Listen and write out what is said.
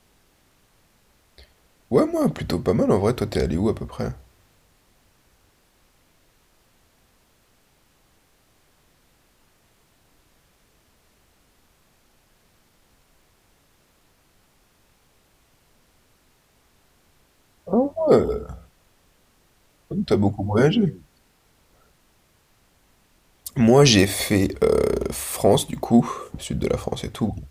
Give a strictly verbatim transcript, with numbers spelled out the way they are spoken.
Ouais, moi, plutôt pas mal en vrai. Toi, t'es allé où à peu près? Ah ouais, t'as beaucoup voyagé. Moi, j'ai fait euh, France, du coup, sud de la France et tout.